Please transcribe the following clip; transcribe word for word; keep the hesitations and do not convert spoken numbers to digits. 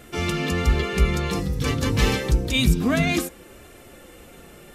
It's grace.